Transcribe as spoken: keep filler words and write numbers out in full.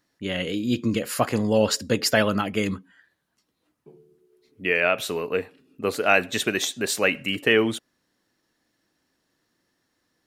yeah, you can get fucking lost big style in that game. Yeah, absolutely. There's uh, just with the, the slight details.